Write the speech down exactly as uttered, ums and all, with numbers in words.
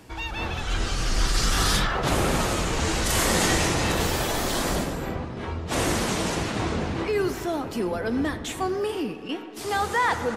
You thought you were a match for me? Now that would